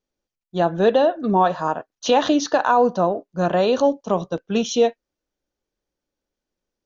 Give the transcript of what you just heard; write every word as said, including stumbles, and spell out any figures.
Hja wurde mei har Tsjechyske auto geregeld troch de plysje.